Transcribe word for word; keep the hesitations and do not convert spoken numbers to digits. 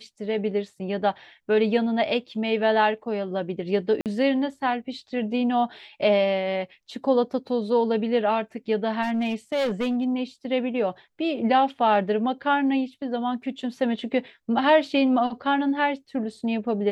serpiştirebilirsin ya da böyle yanına ek meyveler koyulabilir ya da üzerine serpiştirdiğin o eee, çikolata tozu olabilir artık ya da her neyse zenginleştirebiliyor. Bir laf vardır, makarna hiçbir zaman küçümseme, çünkü her şeyin, makarnanın her türlüsünü yapabilir.